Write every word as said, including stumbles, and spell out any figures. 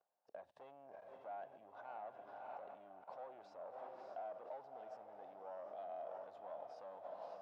a thing that you have, that you call yourself, uh, but ultimately something that you are uh, as well. So.